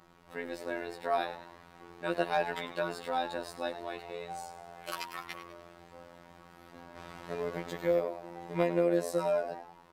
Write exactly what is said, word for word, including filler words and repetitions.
Previous layer is dry. Note that hydramine does dry just like white haze. And we're going to go. You might notice uh,